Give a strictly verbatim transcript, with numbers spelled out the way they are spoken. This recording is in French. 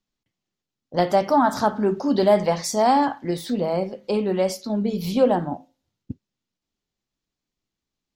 L'attaquant attrape le cou de l'adversaire, le soulève et le laisse tomber violemment.